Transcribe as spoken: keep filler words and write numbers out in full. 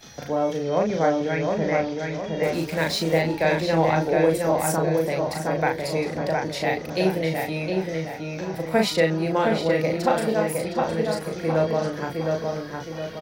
world in your own, your own, your own clinic, your own clinic, you can actually then go, do you know what, I've always got something to go back to and double check. Even if you even if you have a question, you might not want to get in touch with us, you might want to just quickly log on and have log on and have log on.